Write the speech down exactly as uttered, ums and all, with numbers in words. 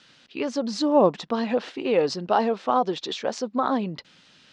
He is absorbed by her fears and by her father's distress of mind.